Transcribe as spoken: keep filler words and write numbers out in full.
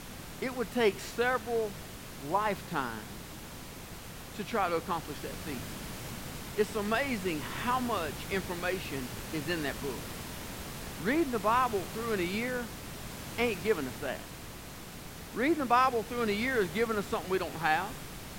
it would take several lifetimes to try to accomplish that feat. It's amazing how much information is in that book. Reading the Bible through in a year ain't giving us that. Reading the Bible through in a year is giving us something we don't have.